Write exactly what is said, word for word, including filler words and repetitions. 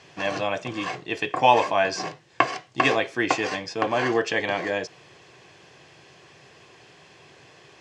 on Amazon. I think you, if it qualifies, you get like free shipping, so it might be worth checking out, guys.